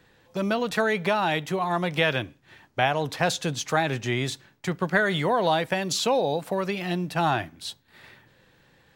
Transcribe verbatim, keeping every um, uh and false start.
The Military Guide to Armageddon. Battle-tested strategies to prepare your life and soul for the end times.